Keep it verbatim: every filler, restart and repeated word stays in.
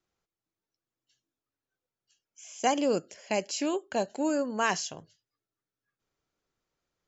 салют хочу какую машу